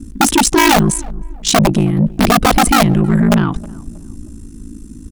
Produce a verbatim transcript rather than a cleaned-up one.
"Mister Styles," she began, but he put his hand over her mouth.